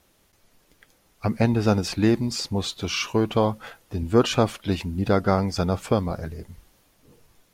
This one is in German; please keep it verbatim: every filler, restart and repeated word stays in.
Am Ende seines Lebens musste Schröter den wirtschaftlichen Niedergang seiner Firma erleben.